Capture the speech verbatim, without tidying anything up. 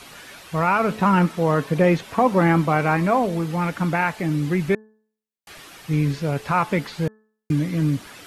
We're out of time for today's program, but I know we want to come back and revisit these uh, topics in, in